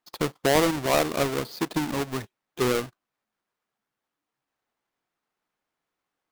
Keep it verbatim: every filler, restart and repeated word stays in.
must have fallen while I was sitting over there.